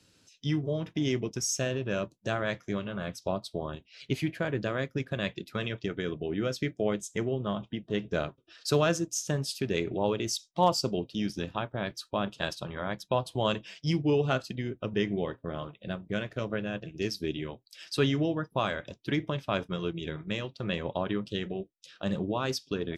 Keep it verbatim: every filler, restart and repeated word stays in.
you won't be able to set it up directly on an Xbox One. If you try to directly connect it to any of the available U S B ports, it will not be picked up. So as it stands today, while it is possible to use the HyperX Quadcast on your Xbox One, you will have to do a big workaround, and I'm gonna cover that in this video. So you will require a three point five millimeter male-to-male audio cable, and a Y-splitter